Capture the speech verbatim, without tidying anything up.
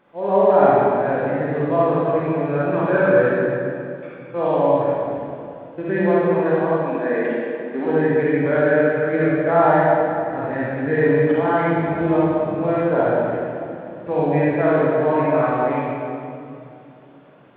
Hola, hola, eh, disculpad por mi comunicación verde. So, today was a very awesome day. The weather is getting better, clear sky, and today we're trying to pull up some puertas. So we start recording our week.